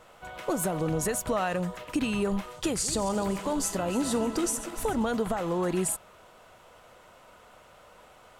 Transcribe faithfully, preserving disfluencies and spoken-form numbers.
Os alunos exploram, criam, questionam e constroem juntos, formando valores,